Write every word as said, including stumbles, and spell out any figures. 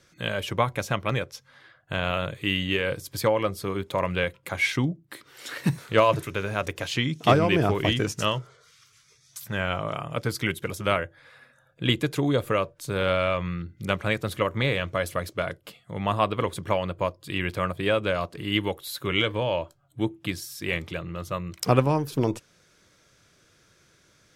eh, Chewbacas hemplanet. Uh, I specialen så uttalar de det Kashyyyk. Jag har alltid trott att det hette Kashyyyk. Ja, jag med på faktiskt. Ja. Uh, att det skulle utspela sig där. Lite tror jag för att uh, den planeten skulle ha varit med i Empire Strikes Back. Och man hade väl också planer på att i Return of the Jedi att Ewoks skulle vara Wookiees egentligen. Men sen... Ja, det var som någon